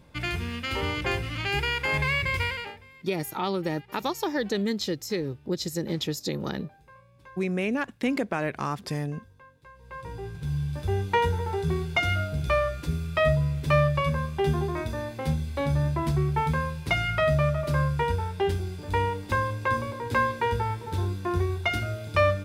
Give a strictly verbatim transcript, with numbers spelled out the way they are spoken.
Yes, all of that. I've also heard dementia too, which is an interesting one. We may not think about it often.